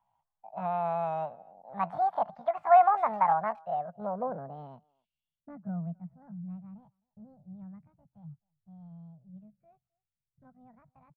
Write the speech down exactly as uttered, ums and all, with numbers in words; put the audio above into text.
うーん、まあ、人生って結局そういうもんなんだろうなって僕も思うので、まあ、こう上と空の流れに身を任せて、えー、ゆるく目標があったら